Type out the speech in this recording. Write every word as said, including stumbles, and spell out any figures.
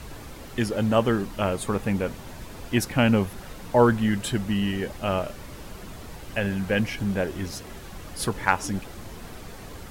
is another uh, sort of thing that is kind of argued to be uh, an invention that is surpassing